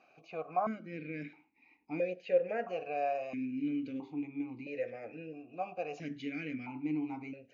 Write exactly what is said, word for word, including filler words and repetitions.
Met Your Mother, a Met Your Mother eh, non te lo so nemmeno dire, ma mm, non per esagerare, ma almeno una ventina